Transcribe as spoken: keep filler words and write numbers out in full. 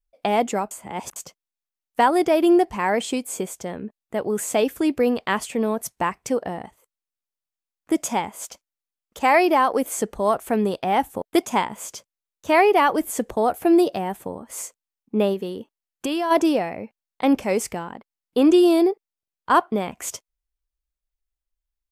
airdrop test, validating the parachute system that will safely bring astronauts back to Earth. The test, carried out with support from the Air Force. The test, carried out with support from the Air Force, Navy, D R D O, and Coast Guard. Indian, up next.